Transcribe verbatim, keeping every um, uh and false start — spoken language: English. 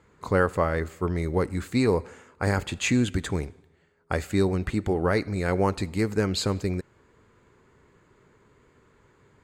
clarify for me what you feel, I have to choose between. I feel when people write me, I want to give them something